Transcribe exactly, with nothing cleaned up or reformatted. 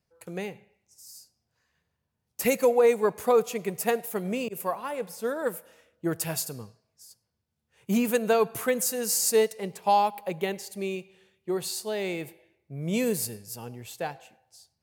commands. Take away reproach and contempt from me, for I observe your testimonies. Even though princes sit and talk against me, your slave muses on your statutes.